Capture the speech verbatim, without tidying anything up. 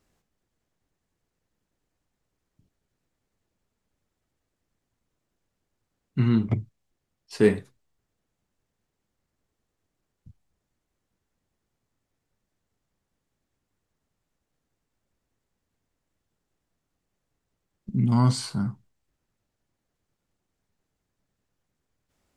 Uhum. Sei. Nossa.